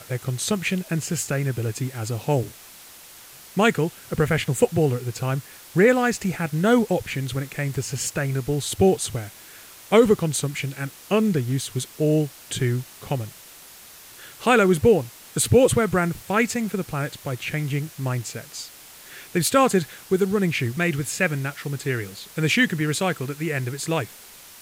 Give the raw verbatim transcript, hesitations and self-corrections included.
their consumption and sustainability as a whole. Michael, a professional footballer at the time, realised he had no options when it came to sustainable sportswear. Overconsumption and underuse was all too common. Hilo was born, a sportswear brand fighting for the planet by changing mindsets. They've started with a running shoe made with seven natural materials, and the shoe can be recycled at the end of its life.